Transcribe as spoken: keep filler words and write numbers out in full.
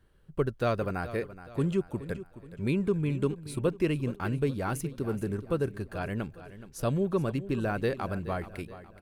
பொருட்படுத்தாதவனாக குஞ்சுக்குட்டன் மீண்டும் மீண்டும் சுபத்திரையின் அன்பை யாசித்து வந்து நிற்பதற்குக் காரணம் சமூக மதிப்பில்லாத அவன் வாழ்க்கை.